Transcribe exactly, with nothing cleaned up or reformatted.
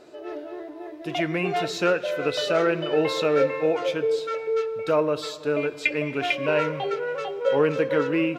Did you mean to search for the Serin also in orchards, duller still its English name, or in the garrigue